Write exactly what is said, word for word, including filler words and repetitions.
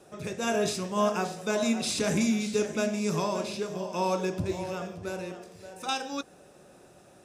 پدر شما اولین شهید بنی هاشم و آل پیغمبره. فرمود